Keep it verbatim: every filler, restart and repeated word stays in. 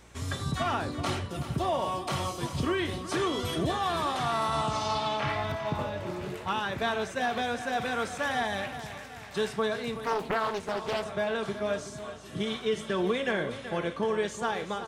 Five, four, three, two, one. Alright, battle set, battle set, battle set. Just for your info, Brown is our guest battle because he is the winner for the Korea side.